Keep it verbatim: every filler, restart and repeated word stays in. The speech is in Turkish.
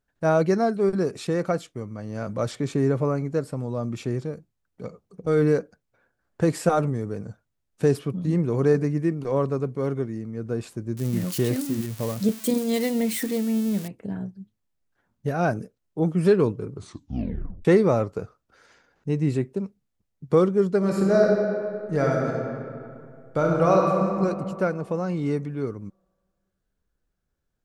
Ya genelde öyle şeye kaçmıyorum ben ya. Başka şehire falan gidersem olan bir şehre ya öyle pek sarmıyor beni. Fast food yiyeyim de oraya da gideyim de orada da burger yiyeyim ya da işte dediğin gibi Yok K F C canım. yiyeyim falan. Gittiğin yerin meşhur yemeğini yemek lazım. Yani o güzel oluyor mesela. Şey vardı. Ne diyecektim? Burger'da mesela yani ben rahatlıkla iki tane falan yiyebiliyorum.